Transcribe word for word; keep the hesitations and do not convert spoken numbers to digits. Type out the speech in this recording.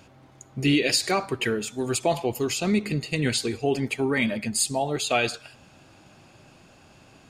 The escapoteurs were responsible for semi-continuously holding terrain against smaller sized